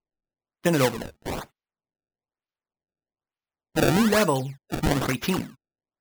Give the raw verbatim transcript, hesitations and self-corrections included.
then it opened it. And the new level is minus eighteen.